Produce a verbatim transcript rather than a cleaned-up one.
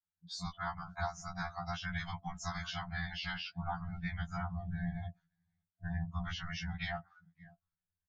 זאת מהמרכז, השדה החדש של ליברפול צריך שם שש, כולנו יודעים את זה, אבל מקווה שמישהו יגיע.